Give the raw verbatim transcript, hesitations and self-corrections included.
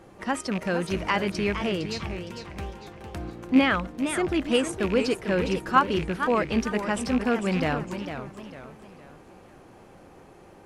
custom code you've added to your page. Now, simply paste the widget code you've copied before into the custom code window.